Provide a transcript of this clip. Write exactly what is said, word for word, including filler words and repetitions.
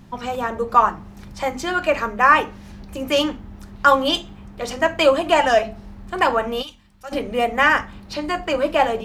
ลองพยายามดูก่อนฉันเชื่อว่าแกทำได้จริงๆเอางี้เดี๋ยวฉันจะติวให้แกเลยตั้งแต่วันนี้จนถึงเดือนหน้าฉันจะติวให้แกเลย